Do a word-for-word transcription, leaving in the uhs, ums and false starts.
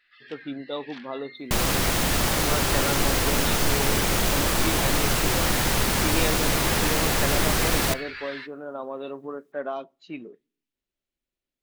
তো টিমটাও খুব ভালো ছিল। আমার খেলার মাধ্যমে সিনিয়র খেলাটা করে তাদের কয়েকজনের আমাদের ওপর একটা রাগ ছিল।